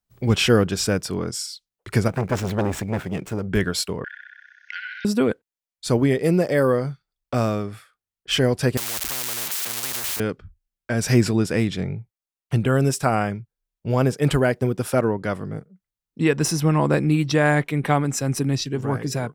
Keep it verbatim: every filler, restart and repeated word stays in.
what Cheryl just said to us, because I think this is really significant to the bigger story. Let's do it. So we are in the era of Cheryl taking more prominence and leadership as Hazel is aging. And during this time, one is interacting with the federal government. Yeah, this is when all that N E J A C and Common Sense Initiative right. work is happening.